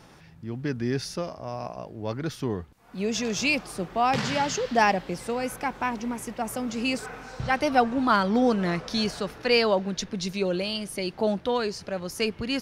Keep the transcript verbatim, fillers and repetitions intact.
e obedeça ao agressor. E o jiu-jitsu pode ajudar a pessoa a escapar de uma situação de risco. Já teve alguma aluna que sofreu algum tipo de violência e contou isso para você e por isso